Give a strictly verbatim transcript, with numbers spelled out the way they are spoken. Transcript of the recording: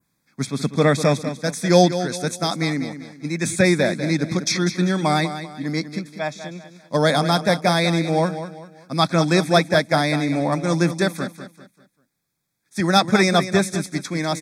We're supposed to put ourselves, that's the old Chris, that's not me anymore. You need to say that. You need to put truth in your mind. You need to make confession. All right, I'm not that guy anymore. I'm not going to live like that guy anymore. I'm going to live different. See, we're not putting enough distance between us